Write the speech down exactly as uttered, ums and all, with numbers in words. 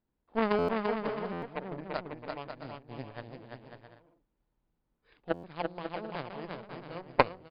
ผมทำมา